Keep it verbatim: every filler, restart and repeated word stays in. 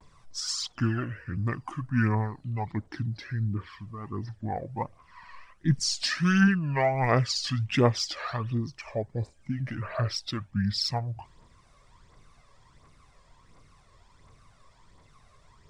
scare him. That could be another contender for that as well. But it's too nice to just have at the top. I think it has to be some